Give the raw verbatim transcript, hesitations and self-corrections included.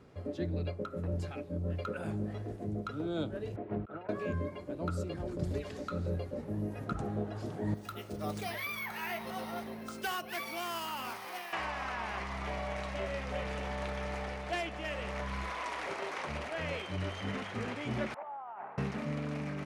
Jiggle it up. Mm. Ready? Okay. I don't see how we fix it. Okay. Stop the clock! They did it! Wait! Beat the clock!